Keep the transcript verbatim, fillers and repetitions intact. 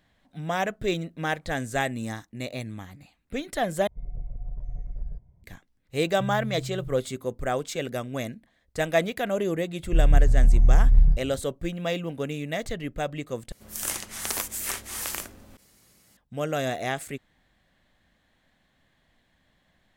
mar piny mar Tanzania ne en mane? Piny Tanzania e higa mar mia achiel prochiko prauchiel gang'wen, Tanganyika noriwre gi chula mar Zanzibar e loso piny ma iluongo ni United Republic of Moloyo e Afrika.